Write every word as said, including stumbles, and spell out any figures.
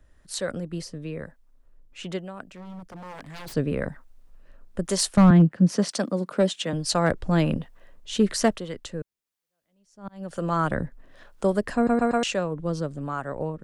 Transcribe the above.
would certainly be severe. She did not dream at the moment how severe. But this fine, consistent little Christian saw it plain. She accepted it too, without any sighing of the mater, though the courage showed was of the mater order.